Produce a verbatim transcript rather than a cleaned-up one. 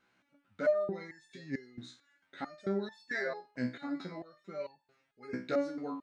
better ways to use content-aware scale and content-aware fill when it doesn't work